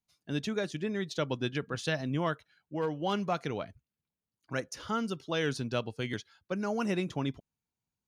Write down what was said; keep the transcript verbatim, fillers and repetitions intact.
And the two guys who didn't reach double digit, Brissett and York, were one bucket away. Right? Tons of players in double figures, but no one hitting twenty points